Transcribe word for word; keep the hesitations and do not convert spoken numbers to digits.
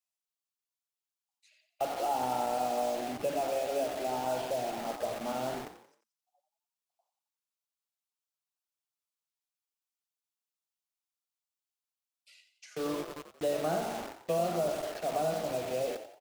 a Linterna Verde, a Flash, a Aquaman. True. Además, todas las chavalas con las que